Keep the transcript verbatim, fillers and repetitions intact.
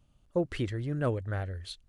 Oh, Peter, you know it matters.